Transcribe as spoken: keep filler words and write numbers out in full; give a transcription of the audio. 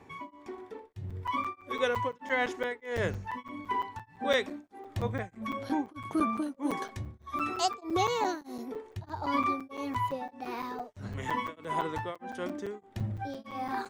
We gotta put the trash back in. Quick. Okay. Quick, quick, quick, quick. And the man. Uh-oh, the man fell out. The man fell out of the garbage truck too? Yeah.